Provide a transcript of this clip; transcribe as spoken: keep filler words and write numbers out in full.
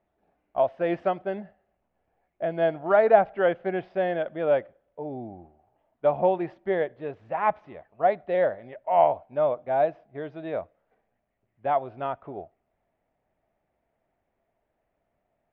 I'll say something, and then right after I finish saying it, I'll be like, oh, the Holy Spirit just zaps you right there. And you, oh, no, guys, here's the deal. That was not cool.